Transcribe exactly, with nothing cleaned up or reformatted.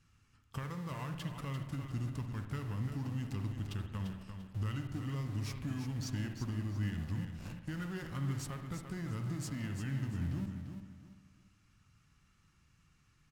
கடந்த ஆட்சி காலத்தில் திருத்தப்பட்ட வன்கொடுமை தடுப்பு சட்டம் தலித்துகளால் துஷ்பிரயோகம் செய்யப்படுகிறது என்றும், எனவே அந்த சட்டத்தை ரத்து செய்ய வேண்டும் என்றும்